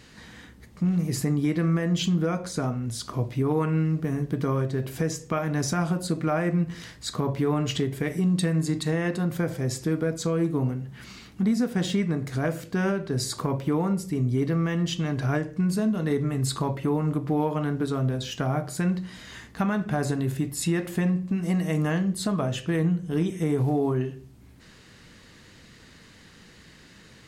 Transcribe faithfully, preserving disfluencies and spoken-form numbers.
Ist in jedem Menschen wirksam. Skorpion bedeutet, fest bei einer Sache zu bleiben. Skorpion steht für Intensität und für feste Überzeugungen. Und diese verschiedenen Kräfte des Skorpions, die in jedem Menschen enthalten sind und eben in Skorpiongeborenen besonders stark sind, kann man personifiziert finden in Engeln, zum Beispiel in Rieehol.